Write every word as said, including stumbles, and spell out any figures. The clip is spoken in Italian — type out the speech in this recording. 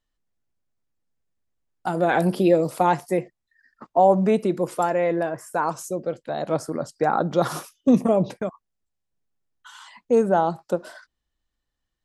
Vabbè, anch'io, infatti. Hobby tipo fare il sasso per terra sulla spiaggia. Proprio. Esatto.